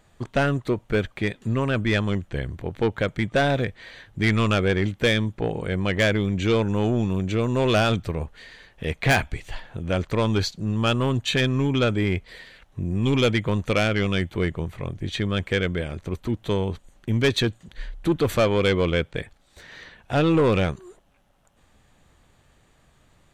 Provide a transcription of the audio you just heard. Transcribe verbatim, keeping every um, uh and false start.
soltanto perché non abbiamo il tempo. Può capitare di non avere il tempo e magari un giorno uno, un giorno l'altro, e capita, d'altronde, ma non c'è nulla di, nulla di contrario nei tuoi confronti, ci mancherebbe altro, tutto, invece tutto favorevole a te. Allora,